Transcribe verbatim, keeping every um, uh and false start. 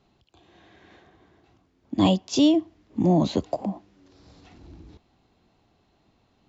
найти музыку